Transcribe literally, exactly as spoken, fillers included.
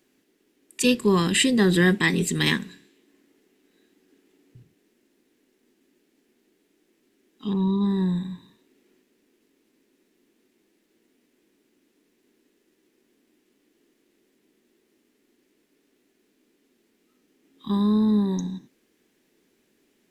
结果训导主任把你怎么样？哦，哦。